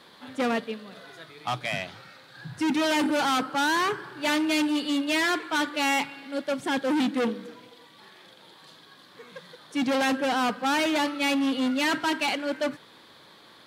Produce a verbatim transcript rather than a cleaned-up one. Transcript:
Jawa Timur. Oke. Okay. Judul lagu apa yang nyanyiinnya pakai nutup satu hidung? Judul lagu apa yang nyanyiinnya pakai nutup